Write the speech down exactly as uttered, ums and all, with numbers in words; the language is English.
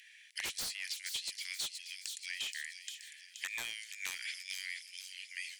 just to see as much as possible of the glacier, and I know, I know how long it will hold me.